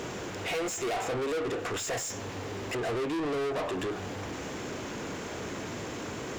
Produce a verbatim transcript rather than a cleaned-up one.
Hence, they are familiar with the process and already know what to do.